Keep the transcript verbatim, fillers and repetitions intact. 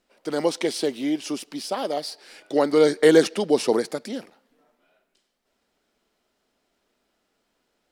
Tenemos que seguir sus pisadas cuando Él estuvo sobre esta tierra.